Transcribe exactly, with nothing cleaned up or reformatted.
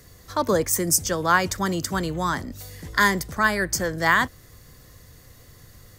public since July twenty twenty-one, and prior to that,